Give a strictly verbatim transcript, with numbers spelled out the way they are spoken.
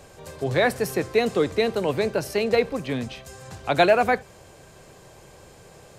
O resto é setenta, oitenta, noventa, cem, daí por diante. A galera vai